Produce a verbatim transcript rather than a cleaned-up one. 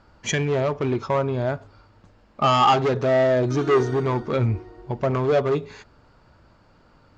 Option नहीं आया, ऊपर लिखा हुआ नहीं आया। आ, आ गया था exit has been open open हो गया भाई।